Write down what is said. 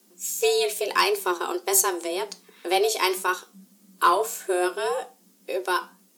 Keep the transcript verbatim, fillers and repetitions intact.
viel, viel einfacher und besser wird, wenn ich einfach aufhöre, über